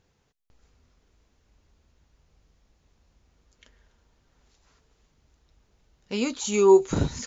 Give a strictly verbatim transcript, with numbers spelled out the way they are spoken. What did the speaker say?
youtube